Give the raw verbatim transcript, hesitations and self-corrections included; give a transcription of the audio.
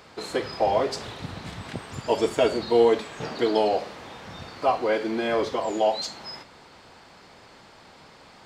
the thick part of the feather board below. That way the nail's got a lot